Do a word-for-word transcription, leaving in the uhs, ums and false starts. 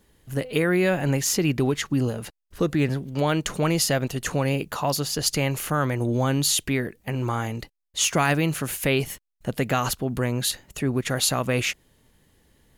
of the area and the city to which we live. Philippians one, twenty-seven through twenty-eight calls us to stand firm in one spirit and mind, striving for faith that the gospel brings, through which our salvation